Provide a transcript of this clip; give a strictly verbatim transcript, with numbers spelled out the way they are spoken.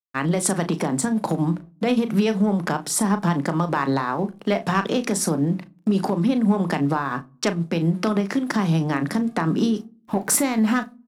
การและสวัสดิการสังคมได้เฮ็ดเวียกร่วมกับสหพันธ์กรรมบาลลาวและภาคเอกชนมีความเห็นร่วมกันว่าจำเป็นต้องได้ขึ้นค่าแรงงานขั้นต่ำอีก หกแสน ฮัก